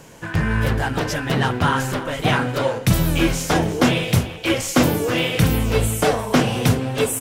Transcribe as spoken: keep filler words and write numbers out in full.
Esta noche me la paso peleando. Eso